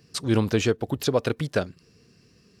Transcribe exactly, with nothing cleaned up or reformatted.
Uvědomte, že pokud třeba trpíte